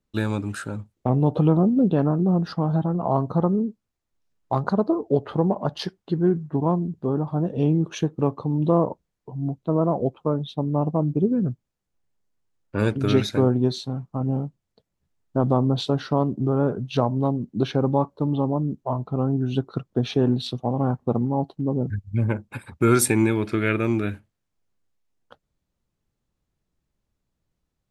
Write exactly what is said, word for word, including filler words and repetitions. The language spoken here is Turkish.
Hatırlayamadım şu an. Ben de hatırlamıyorum da genelde hani şu an herhalde Ankara'nın Ankara'da oturuma açık gibi duran böyle hani en yüksek rakımda muhtemelen oturan insanlardan biri benim. Evet, doğru Jack sen. bölgesi. Hani ya ben mesela şu an böyle camdan dışarı baktığım zaman Ankara'nın yüzde kırk beşi ellisi falan ayaklarımın altında benim. Doğru, senin ev otogardan da